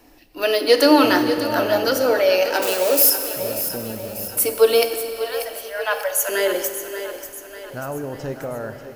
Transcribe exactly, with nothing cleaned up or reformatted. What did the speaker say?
Bueno, yo tengo una, yo tengo hablando sobre amigos. Si puede, si puede decir una persona de la historia. Now we will take our